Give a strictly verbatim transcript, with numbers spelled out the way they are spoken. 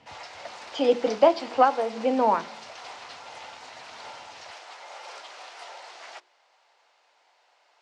Телепередача «Слабое звено».